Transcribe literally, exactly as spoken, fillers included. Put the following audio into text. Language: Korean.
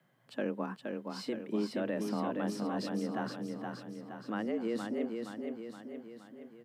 절과 절과 십이 절에서 말씀하십니다. 만일 예수님